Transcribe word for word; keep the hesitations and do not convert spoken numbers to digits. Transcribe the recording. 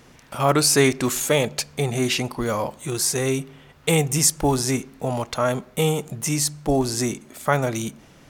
How to say to faint in Haitian Creole? You say indisposé. One more time, indisposé. Finally,